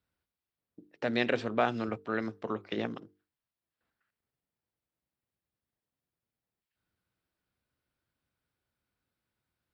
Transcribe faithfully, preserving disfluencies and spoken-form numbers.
También resolvas, ¿no?, los problemas por los que llaman.